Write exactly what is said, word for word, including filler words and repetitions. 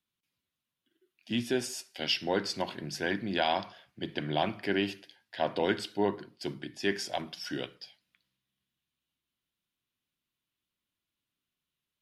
Dieses verschmolz noch im selben Jahr mit dem Landgericht Cadolzburg zum Bezirksamt Fürth.